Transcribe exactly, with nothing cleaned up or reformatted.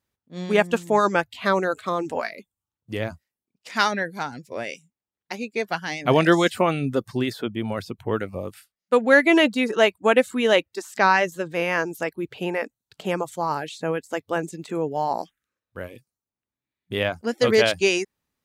Mm. We have to form a counter convoy. Yeah. Counter convoy. I could get behind I this. wonder which one the police would be more supportive of. But we're going to do, like, what if we, like, disguise the vans, like, we paint it camouflage so it's, like, blends into a wall. Right. Yeah. Let the okay. rich gaze.